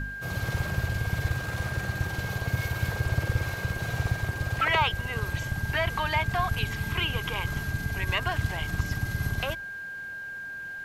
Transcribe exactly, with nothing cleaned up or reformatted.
Great news. Bergoletto is free again. Remember, friends?